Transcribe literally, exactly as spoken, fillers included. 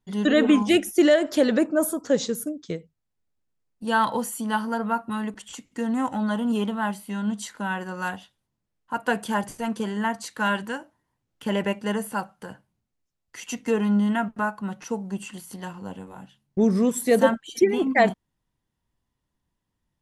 Sürebilecek silahı kelebek nasıl taşısın ki? Ya o silahlar bakma öyle küçük görünüyor. Onların yeni versiyonunu çıkardılar. Hatta kertenkeleler çıkardı. Kelebeklere sattı. Küçük göründüğüne bakma. Çok güçlü silahları var. Bu Rusya'da Sen bir şey peki mi diyeyim mi?